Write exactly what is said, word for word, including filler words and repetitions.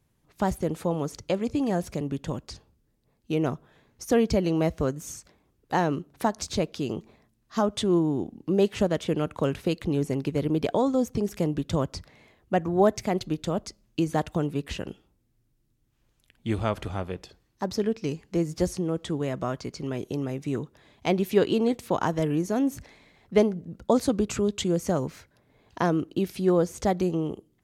first and foremost. Everything else can be taught. You know, storytelling methods, um, fact-checking, how to make sure that you're not called fake news and give the media. All those things can be taught. But what can't be taught is that conviction. You have to have it. Absolutely. There's just no two way about it in my in my view. And if you're in it for other reasons, then also be true to yourself. Um, if you're studying